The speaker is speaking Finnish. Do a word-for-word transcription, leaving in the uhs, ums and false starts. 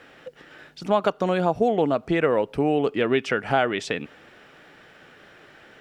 Sitten mä oon kattonut ihan hulluna Peter O'Toole ja Richard Harrisin